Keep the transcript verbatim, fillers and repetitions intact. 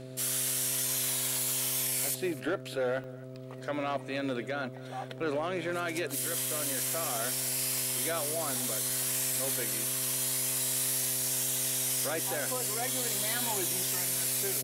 I see drips there coming off the end of the gun. But as long as you're not getting drips on your car, you got one, but no biggie. Right there. I put regular enamel adhesive in this too.